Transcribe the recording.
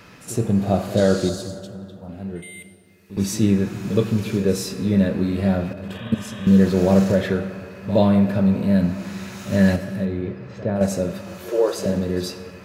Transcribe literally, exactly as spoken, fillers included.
Sip and Puff Therapies one hundred. We see that looking through this unit, we have twenty centimeters of water pressure volume coming in and a status of four centimeters